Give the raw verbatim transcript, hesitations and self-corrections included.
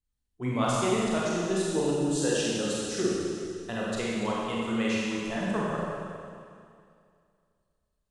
We must get in touch with this woman who says she knows the truth and obtain what information we can from her.